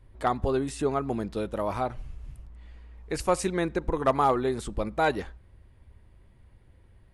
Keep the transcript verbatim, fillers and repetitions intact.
campo de visión al momento de trabajar. Es fácilmente programable en su pantalla.